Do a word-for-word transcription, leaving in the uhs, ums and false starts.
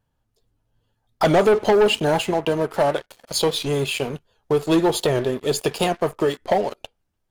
Another Polish National Democratic association with legal standing is the Camp of Great Poland.